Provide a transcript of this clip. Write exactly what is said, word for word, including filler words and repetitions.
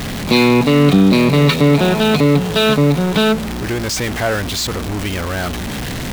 We're doing the same pattern, just sort of moving it around.